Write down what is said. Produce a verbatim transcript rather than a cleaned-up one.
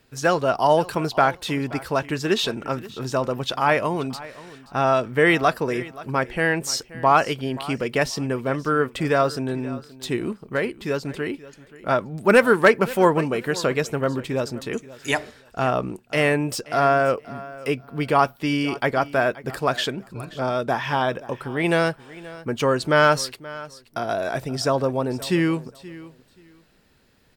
Zelda all comes back to the collector's edition of, of Zelda, which I owned. Uh, very luckily, my parents bought a GameCube, I guess, in November of two thousand two, right? two thousand three? Uh, whenever, right before Wind Waker, so I guess November two thousand two. Yep. Um, and uh, it, we got the, I got that, the collection uh, that had Ocarina, Majora's Mask, uh, I think Zelda one and two,